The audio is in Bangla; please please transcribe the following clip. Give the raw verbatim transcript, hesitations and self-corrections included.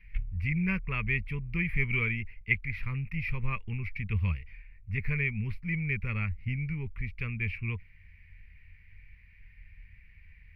জিন্নাহ ক্লাবে চোদ্দই ফেব্রুয়ারি একটি শান্তি সভা অনুষ্ঠিত হয়, যেখানে মুসলিম নেতারা হিন্দু ও খ্রিস্টানদের সুরক্ষা